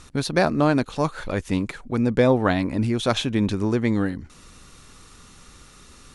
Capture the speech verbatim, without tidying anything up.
It was about nine o'clock, I think, when the bell rang and he was ushered into the living room.